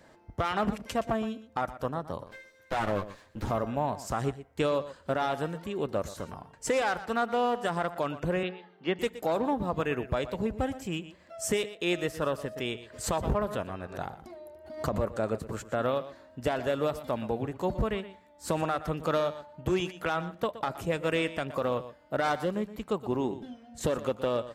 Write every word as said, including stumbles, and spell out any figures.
ପ୍ରାଣଭିକ୍ଷା ପାଇଁ ଆର୍ତ୍ତନାଦ। ତାର ଧର୍ମ, ସାହିତ୍ୟ, ରାଜନୀତି ଓ ଦର୍ଶନ, ସେ ଆର୍ତ୍ତନାଦ ଯାହାର କଣ୍ଠରେ ଯେତେ କରୁଣ ଭାବରେ ରୂପାୟିତ ହୋଇପାରିଛି, ସେ ଏ ଦେଶର ସେତେ ସଫଳ ଜନନେତା। ଖବରକାଗଜ ପୃଷ୍ଠାର ଜାଲଜାଲୁଆ ସ୍ତମ୍ଭଗୁଡ଼ିକ ଉପରେ ସୋମନାଥଙ୍କର ଦୁଇ କ୍ଳାନ୍ତ ଆଖି ଆଗରେ ତାଙ୍କର ରାଜନୈତିକ ଗୁରୁ ସ୍ୱର୍ଗତ